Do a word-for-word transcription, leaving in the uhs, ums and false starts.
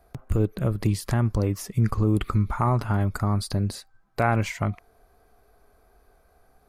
Output of these templates include compile time constants, data structure,